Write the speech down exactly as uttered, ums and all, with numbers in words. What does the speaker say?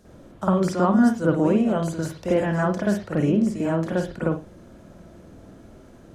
Els homes d'avui els esperen altres perills i altres preocupacions.